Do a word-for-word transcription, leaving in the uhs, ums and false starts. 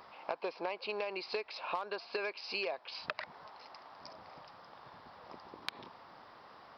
at this nineteen ninety-six Honda Civic C X.